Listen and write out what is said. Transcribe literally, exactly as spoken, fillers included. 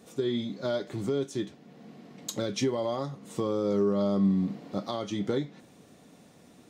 the uh, converted uh, Duo R for um, uh, R G B.